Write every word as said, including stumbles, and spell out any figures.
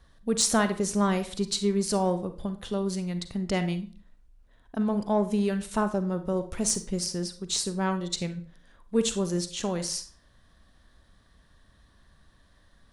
Which side of his life did he resolve upon closing and condemning? Among all the unfathomable precipices which surrounded him, which was his choice?